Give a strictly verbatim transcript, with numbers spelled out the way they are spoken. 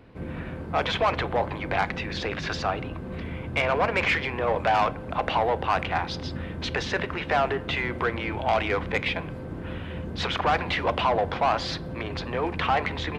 I just wanted to welcome you back to Safe Society, and I want to make sure you know about Apollo Podcasts, specifically founded to bring you audio fiction. Subscribing to Apollo Plus means no time-consuming